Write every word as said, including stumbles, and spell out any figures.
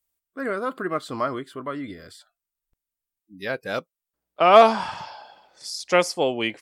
But anyway, that was pretty much some of my weeks. What about you guys? Yeah, Deb? Uh, stressful week